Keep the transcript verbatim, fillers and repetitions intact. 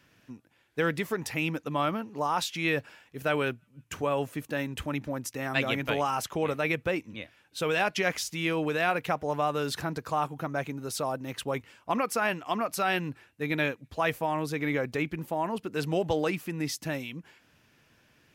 They're a different team at the moment. Last year, if they were twelve, fifteen, twenty points down they going into beat. the last quarter, yeah. they get beaten. Yeah. So without Jack Steele, without a couple of others, Hunter Clark will come back into the side next week. I'm not saying I'm not saying they're going to play finals, they're going to go deep in finals, but there's more belief in this team